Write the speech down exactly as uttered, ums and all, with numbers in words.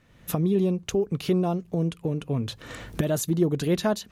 Familien, toten Kindern und, und, und. Wer das Video gedreht hat,